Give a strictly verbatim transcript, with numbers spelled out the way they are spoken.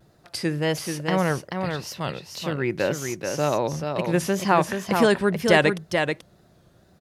to this. To this I want to. I want to. Want to read this. To read this. So, so like, this is how this is how I feel like we're dedicated. Dedic-